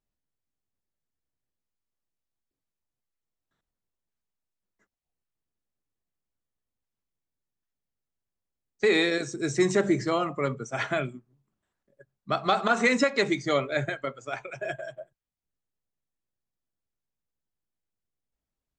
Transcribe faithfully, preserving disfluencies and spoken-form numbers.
Sí, es, es ciencia ficción para empezar. Má- má- más ciencia que ficción, para empezar.